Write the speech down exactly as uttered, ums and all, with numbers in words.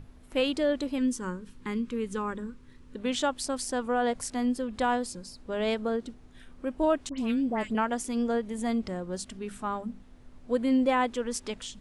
Fatal to himself and to his order, the bishops of several extensive dioceses were able to report to him that not a single dissenter was to be found within their jurisdiction.